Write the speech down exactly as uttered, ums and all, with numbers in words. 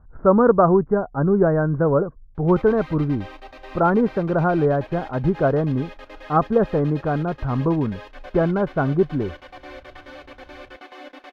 समरबाहूच्या अनुयायांजवळ पोहोचण्यापूर्वी प्राणी संग्रहालयाच्या अधिकाऱ्यांनी आपल्या सैनिकांना थांबवून त्यांना सांगितले,